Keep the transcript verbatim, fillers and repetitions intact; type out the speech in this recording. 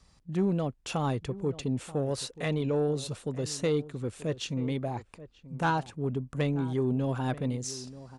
Do not try to put in force any laws for the sake of fetching me back. That would bring you no happiness.